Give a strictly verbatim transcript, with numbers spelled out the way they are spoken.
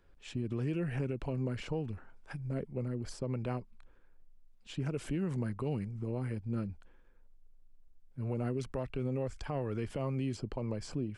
She had laid her head upon my shoulder that night when I was summoned out. She had a fear of my going, though I had none. And when I was brought to the North Tower, they found these upon my sleeve.